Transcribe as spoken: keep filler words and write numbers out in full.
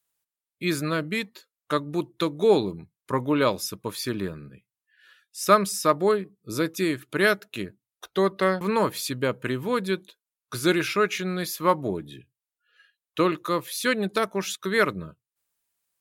И Знобит как будто голым прогулялся по вселенной. Сам с собой, затеяв прятки, кто-то вновь себя приводит к зарешоченной свободе. Только все не так уж скверно.